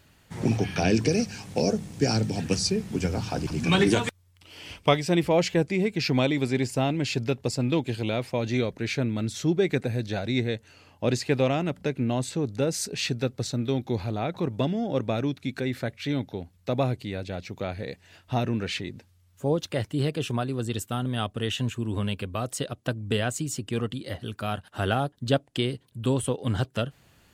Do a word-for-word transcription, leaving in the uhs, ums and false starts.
उनको कायल करे और प्यार मोहब्बत से वो जगह खाली करें। पाकिस्तानी फौज कहती है कि शुमाली वज़ीरिस्तान में शिद्दत पसंदों के खिलाफ फौजी ऑपरेशन मंसूबे के तहत जारी है और इसके दौरान अब तक नौ सौ दस शिद्दत पसंदों को हलाक और बमों और बारूद की कई फैक्ट्रियों को तबाह किया जा चुका है। हारून रशीद। फौज कहती है कि शुमाली वज़ीरिस्तान में ऑपरेशन शुरू होने के बाद से अब तक बयासी सिक्योरिटी एहलकार हलाक जबकि दो सौ उनहत्तर